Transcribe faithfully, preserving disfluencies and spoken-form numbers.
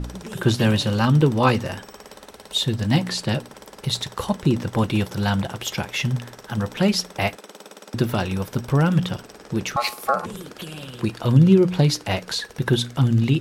because there is a lambda y there. So the next step is to copy the body of the lambda abstraction and replace x with the value of the parameter, which we only replace x because only